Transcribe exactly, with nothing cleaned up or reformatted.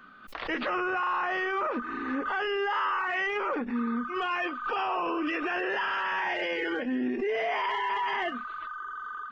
It's alive! Alive! My phone is alive! Yes!